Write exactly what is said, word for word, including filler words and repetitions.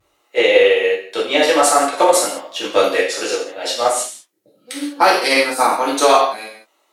えー、っと、宮島さん、高松さんの順番でそれぞれお願いします。はい、えー、皆さん、こんにちは。